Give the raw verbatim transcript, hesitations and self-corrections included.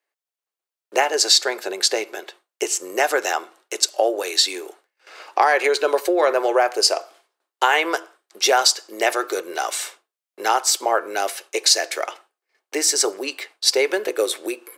That is a strengthening statement. It's never them. It's always you. All right, here's number four, and then we'll wrap this up. I'm just never good enough, not smart enough, et cetera. This is a weak statement that goes weak